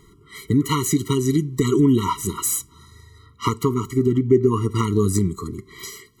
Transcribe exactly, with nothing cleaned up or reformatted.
یعنی تاثیرپذیری در اون لحظه است، حتی وقتی که داری بداهه پردازی میکنی.